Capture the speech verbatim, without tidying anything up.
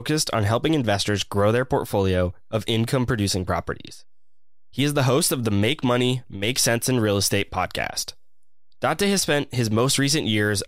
focused on helping investors grow their portfolio of income-producing properties. He is the host of the Make Money, Make Sense in Real Estate podcast. Dante has spent his most recent years